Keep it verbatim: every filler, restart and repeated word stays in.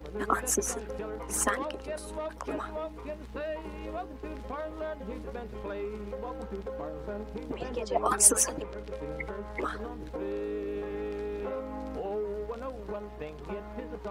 Ne ansızın sen geliyorsun aklıma. Bir gece ansızın aklıma.